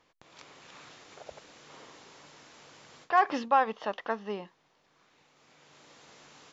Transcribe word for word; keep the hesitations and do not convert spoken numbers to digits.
как избавиться от козы